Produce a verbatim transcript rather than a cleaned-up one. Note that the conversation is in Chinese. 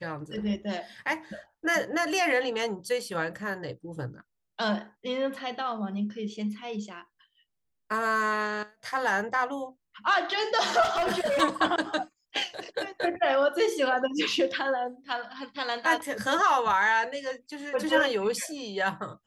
这样子。对对对。哎，那那猎人里面你最喜欢看哪部分呢？呃，您能猜到吗？您可以先猜一下。啊，贪婪大陆啊，真的好准啊！对对对，我最喜欢的就是贪婪贪婪贪婪大陆，很好玩啊，那个就是就像游戏一样。